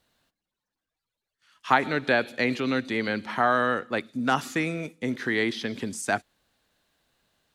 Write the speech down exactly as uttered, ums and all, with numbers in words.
Height nor depth, angel nor demon, power, like nothing in creation can separate